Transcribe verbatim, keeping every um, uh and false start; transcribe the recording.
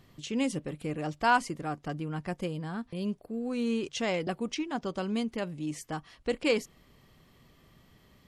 cinese, perché in realtà si tratta di una catena in cui c'è la cucina totalmente a vista, perché